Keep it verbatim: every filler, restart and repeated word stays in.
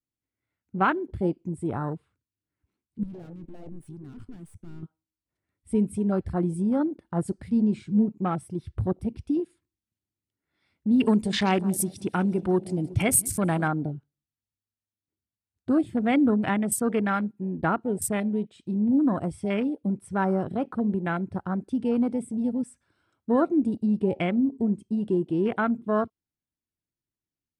Wann treten Sie auf? Wie lange bleiben Sie nachweisbar? Sind Sie neutralisierend, also klinisch mutmaßlich protektiv? Wie unterscheiden sich die angebotenen Tests voneinander? Durch Verwendung eines sogenannten Double Sandwich Immunoassay und zweier rekombinanter Antigene des Virus wurden die I G M- und I G G-Antworten